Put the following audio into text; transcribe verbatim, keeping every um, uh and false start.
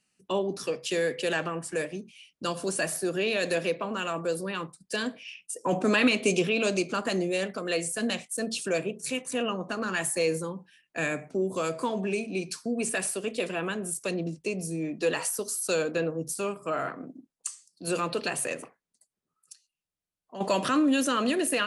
autre que, que la vente fleurie. Donc, il faut s'assurer de répondre à leurs besoins en tout temps. On peut même intégrer là, des plantes annuelles comme la lysine maritime qui fleurit très, très longtemps dans la saison euh, pour euh, combler les trous et s'assurer qu'il y a vraiment une disponibilité du, de la source de nourriture euh, durant toute la saison. On comprend de mieux en mieux, mais c'est